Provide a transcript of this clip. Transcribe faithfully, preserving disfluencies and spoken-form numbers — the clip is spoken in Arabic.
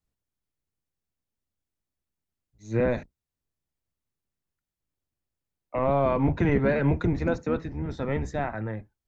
ازاي؟ اه، ممكن يبقى، ممكن في ناس تبات اتنين وسبعين ساعة هناك.